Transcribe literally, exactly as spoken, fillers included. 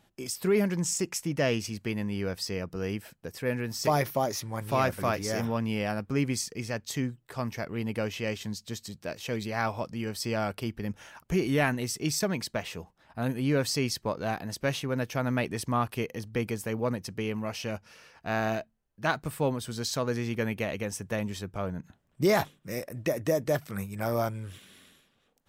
It's three hundred sixty days he's been in the U F C, I believe. The three hundred sixty Five fights in one year. Five believe, fights yeah. in one year. And I believe he's he's had two contract renegotiations. Just to, that shows you how hot the U F C are keeping him. Petr Yan is he's something special. I think the U F C spot that, and especially when they're trying to make this market as big as they want it to be in Russia, uh, that performance was as solid as you're going to get against a dangerous opponent. Yeah, de- de- definitely. You know, um,